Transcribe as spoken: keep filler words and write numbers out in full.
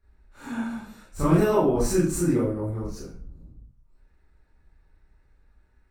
什么叫做我是自由拥有者？